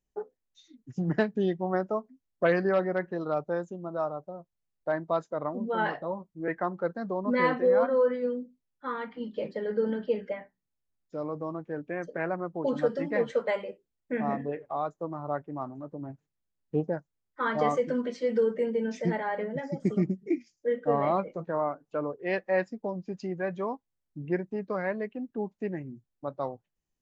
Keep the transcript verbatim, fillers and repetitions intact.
मैं ठीक हूँ। मैं तो पहेली वगैरह खेल रहा था, ऐसे ही मजा आ रहा था, टाइम पास कर रहा हूँ। तुम वाह, बताओ, वे काम करते हैं, दोनों मैं खेलते हैं बोर यार। हो रही हूँ। हाँ ठीक है, चलो दोनों खेलते हैं। चलो दोनों खेलते हैं, पहला मैं पूछूंगा, पूछो, तुम ठीक है। पूछो पहले। हम्म हाँ हम्म। देख, आज तो मैं हरा के मानूंगा तुम्हें, ठीक है। हाँ, हाँ। जैसे तुम पिछले दो तीन दिनों से हरा रहे हो ना, वैसे ही। बिल्कुल हाँ वैसे। तो क्या, चलो ए, ऐसी कौन सी चीज है जो गिरती तो है लेकिन टूटती नहीं, बताओ।